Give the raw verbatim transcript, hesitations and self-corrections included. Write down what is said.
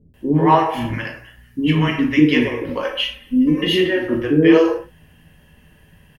Bronfman joined the Giving Pledge initiative with the bill